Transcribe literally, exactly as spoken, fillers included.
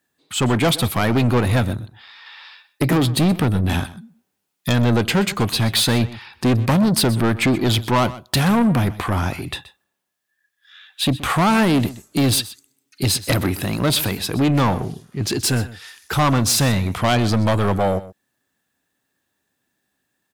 so we're justified, we can go to heaven. It goes deeper than that. And the liturgical texts say the abundance of virtue is brought down by pride. See, pride is is everything. Let's face it. We know it's it's a common saying. Pride is the mother of all